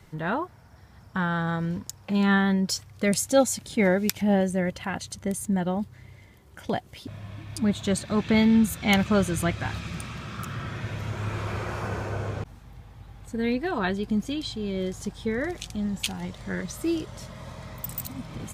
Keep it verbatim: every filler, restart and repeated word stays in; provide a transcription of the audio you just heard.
window. Um, and they're still secure because they're attached to this metal clip, which just opens and closes like that. So there you go. As you can see, she is secure inside her seat.